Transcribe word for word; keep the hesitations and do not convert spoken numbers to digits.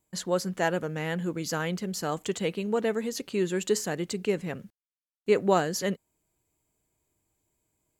This wasn't that of a man who resigned himself to taking whatever his accusers decided to give him. It was an